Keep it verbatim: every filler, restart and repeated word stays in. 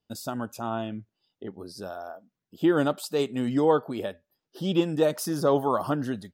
the summertime. It was uh, here in upstate New York. We had heat indexes over one hundred